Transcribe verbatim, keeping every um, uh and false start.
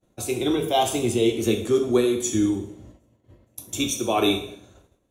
I think intermittent fasting is a is a good way to teach the body